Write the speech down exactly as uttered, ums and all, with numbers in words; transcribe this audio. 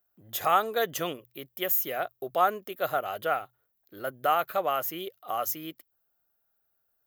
झाङ्गझुङ्ग् इत्यस्य उपान्तिकः राजा लद्दाखवासी आसीत्।